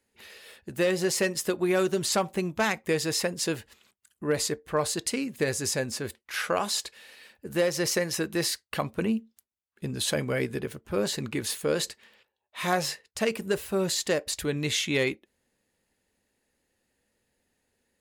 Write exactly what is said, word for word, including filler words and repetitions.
there's a sense that we owe them something back. There's a sense of reciprocity. There's a sense of trust. There's a sense that this company, in the same way that if a person gives first, has taken the first steps to initiate